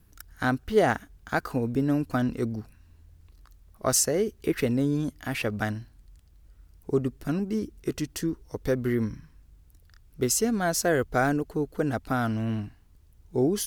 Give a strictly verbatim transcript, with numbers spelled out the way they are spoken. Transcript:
Ampe a aka obi ne nkwa egu. Ɔsɛe atwa n'enyi ahwɛ ban. Odupɔn bi etutu ɔpɛ bere mu. Besiamma asɔrepaa no kurakura n'paano mu. Owus